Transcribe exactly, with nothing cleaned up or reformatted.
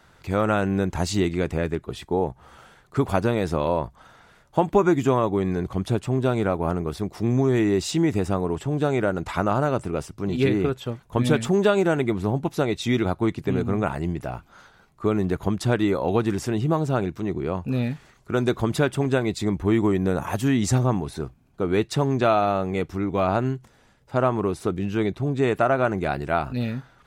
개헌안은 다시 얘기가 돼야 될 것이고 그 과정에서 헌법에 규정하고 있는 검찰총장이라고 하는 것은 국무회의의 심의 대상으로 총장이라는 단어 하나가 들어갔을 뿐이지 예, 그렇죠. 검찰총장이라는 게 무슨 헌법상의 지위를 갖고 있기 때문에 음. 그런 건 아닙니다. 그거는 이제 검찰이 어거지를 쓰는 희망사항일 뿐이고요. 네. 그런데 검찰총장이 지금 보이고 있는 아주 이상한 모습, 그러니까 외청장에 불과한 사람으로서 민주적인 통제에 따라가는 게 아니라 네.